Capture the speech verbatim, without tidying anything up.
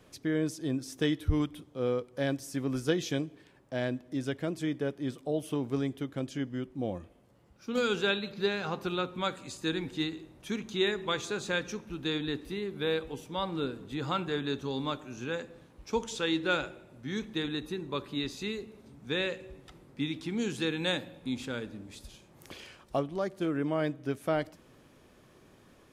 experience in statehood uh, and civilization, and is a country that is also willing to contribute more. Şunu özellikle hatırlatmak isterim ki Türkiye başta Selçuklu Devleti ve Osmanlı Cihan Devleti olmak üzere çok sayıda büyük devletin bakiyesi ve birikimi üzerine inşa edilmiştir. I would like to remind the fact